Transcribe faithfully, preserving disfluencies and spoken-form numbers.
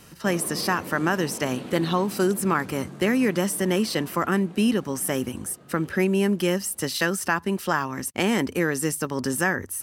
place to shop for Mother's Day, then Whole Foods Market. They're your destination for unbeatable savings, from premium gifts to show-stopping flowers and irresistible desserts.